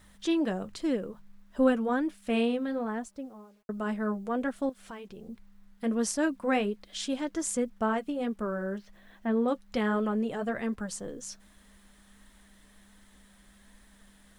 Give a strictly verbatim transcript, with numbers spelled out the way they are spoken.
Jingo, too, who had won fame and lasting honor by her wonderful fighting, and was so great she had to sit by the emperors and look down on the other empresses.